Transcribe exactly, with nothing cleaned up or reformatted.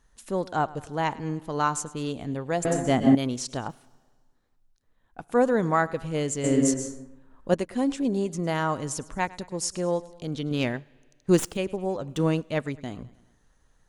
filled up with Latin, philosophy, and the rest of that ninny stuff. A further remark of his is, what the country needs now is a practical, skilled engineer who is capable of doing everything.